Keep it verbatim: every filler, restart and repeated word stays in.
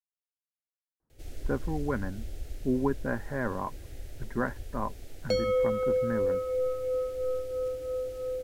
Several women, all with their hair up, are dressed up and in front of mirrors.